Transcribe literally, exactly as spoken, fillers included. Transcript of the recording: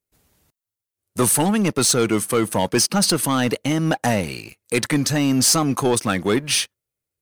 The following episode of Fofop is classified M A. It contains some coarse language,